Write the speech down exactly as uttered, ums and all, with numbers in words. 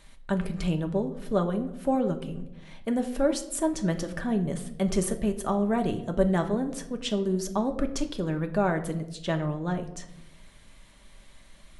Uncontainable, flowing, forelooking, in the first sentiment of kindness anticipates already a benevolence which shall lose all particular regards in its general light.